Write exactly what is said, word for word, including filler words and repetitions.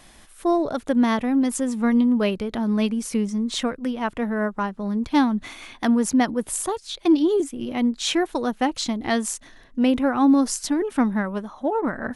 Full of the matter, Missus Vernon waited on Lady Susan shortly after her arrival in town, and was met with such an easy and cheerful affection as made her almost turn from her with horror.